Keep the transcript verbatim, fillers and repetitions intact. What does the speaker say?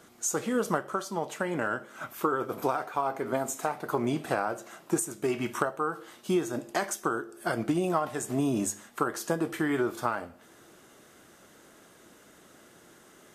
So here's my personal trainer for the Blackhawk Advanced Tactical Knee Pads. This is Baby Prepper. He is an expert on being on his knees for an extended period of time.